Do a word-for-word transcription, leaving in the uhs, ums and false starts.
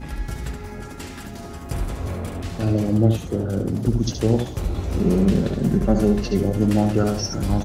Alors moi je fais euh, beaucoup de sport, euh, de temps à autre je regarde des mangas, je fais un